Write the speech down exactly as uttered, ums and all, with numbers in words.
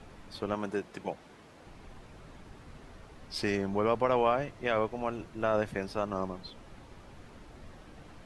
Solamente tipo, si vuelvo a Paraguay y hago como el- la defensa nada más.